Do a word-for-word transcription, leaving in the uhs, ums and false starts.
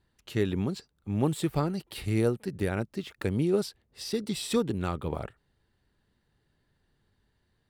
کھیلہ منٛز منصفانہٕ کھیل تہٕ دیانتٕچ کمی ٲس سیٚد سیوٚد ناگوار۔